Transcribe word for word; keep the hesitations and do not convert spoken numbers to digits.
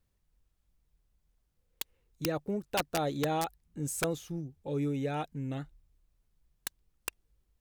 Yakung tata ya nsansu oyo ya nna.